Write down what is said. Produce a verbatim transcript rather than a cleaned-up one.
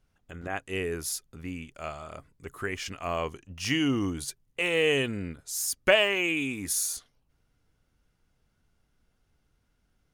and that is the uh, the creation of Jews in Space.